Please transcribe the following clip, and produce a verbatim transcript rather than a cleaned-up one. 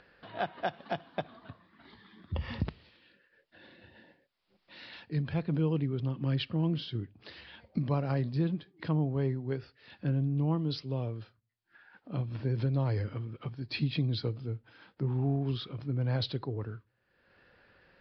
Impeccability was not my strong suit, but I did come away with an enormous love of the Vinaya, of, of the teachings, of the, the rules of the monastic order.